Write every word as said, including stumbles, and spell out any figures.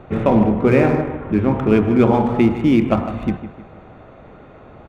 Une forme de colère de gens qui auraient voulu rentrer ici et participer.